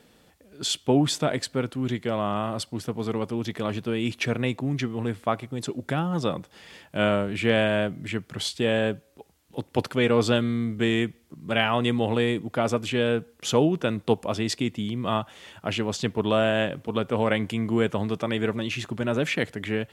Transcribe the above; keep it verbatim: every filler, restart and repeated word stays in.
spousta expertů říkala a spousta pozorovatelů říkala, že to je jejich černý kůň, že by mohli fakt jako něco ukázat, že, že prostě pod Queirozem by reálně mohli ukázat, že jsou ten top asijský tým a, a že vlastně podle, podle toho rankingu je tohle ta nejvyrovnanější skupina ze všech, takže